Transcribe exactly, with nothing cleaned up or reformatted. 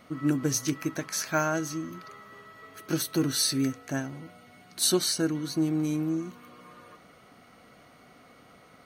Dno bez děky tak schází, v prostoru světel, co se různě mění.